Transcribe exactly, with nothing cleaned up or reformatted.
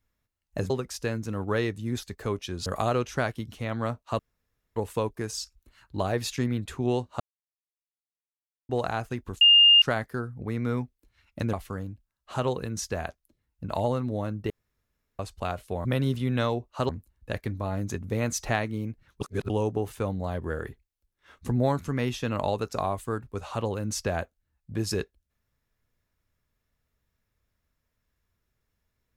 As Bolt extends an array of use to coaches, their auto-tracking camera, Hubble Focus, live streaming tool, Hubble Athlete Performance Tracker, Wemu, and the offering Hudl Instat, an all-in-one data platform. Many of you know Hudl that combines advanced tagging with a global film library. For more information on all that's offered with Hudl Instat, visit